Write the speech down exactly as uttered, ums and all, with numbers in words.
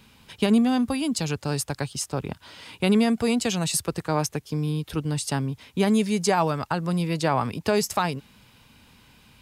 Ja nie miałem pojęcia, że to jest taka historia. Ja nie miałem pojęcia, że ona się spotykała z takimi trudnościami. Ja nie wiedziałem albo nie wiedziałam i to jest fajne.